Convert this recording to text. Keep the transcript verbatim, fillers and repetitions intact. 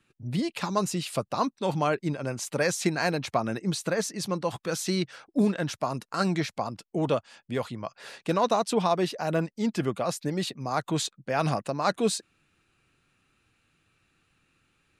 Wie kann man sich verdammt nochmal in einen Stress hineinentspannen? Im Stress ist man doch per se unentspannt, angespannt oder wie auch immer. Genau dazu habe ich einen Interviewgast, nämlich Markus Bernhard. Der Markus